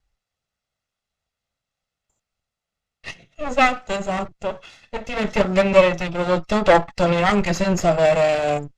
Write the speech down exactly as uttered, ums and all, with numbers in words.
Esatto, esatto. E ti metti a vendere i tuoi prodotti autoctoni anche senza avere